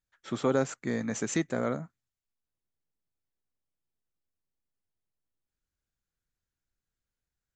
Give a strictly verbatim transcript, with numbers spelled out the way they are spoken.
sus horas que necesita, ¿verdad?